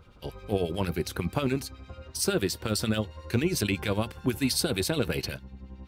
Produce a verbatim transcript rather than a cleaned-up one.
or, or one of its components, service personnel can easily go up with the service elevator.